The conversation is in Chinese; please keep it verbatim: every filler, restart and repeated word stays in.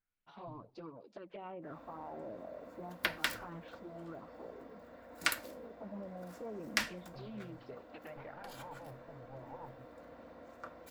然后就在家里的话，我先喜欢看书，然后看看电影、电视剧，对，大概这样。